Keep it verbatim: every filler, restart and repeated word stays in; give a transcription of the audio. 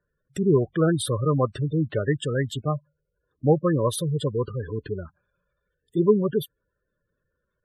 କିନ୍ତୁ ଓକଲାଣ୍ଡ ସହର ମଧ୍ୟ ଦେଇ ଗାଡ଼ି ଚଳାଇ ଯିବା ମୋ ପାଇଁ ଅସହଜ ବୋଧ ହେଉଥିଲା ଏବଂ ମୋତେ